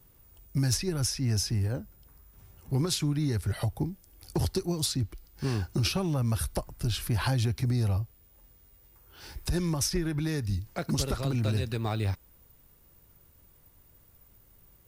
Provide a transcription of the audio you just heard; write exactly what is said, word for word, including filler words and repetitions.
مسيرة سياسية ومسؤولية في الحكم، أخطئ وأصيب. م. إن شاء الله ما اخطأتش في حاجة كبيرة تهم مصير بلادي، أكبر مستقبل غلطة ندم عليها.